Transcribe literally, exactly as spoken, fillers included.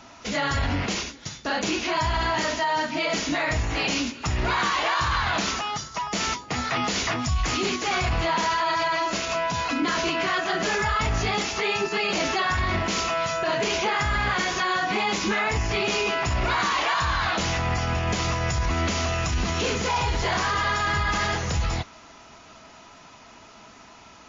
Done, but because of his mercy, right on! He saved us, not because of the righteous things we have done, but because of his mercy, right on! He saved us.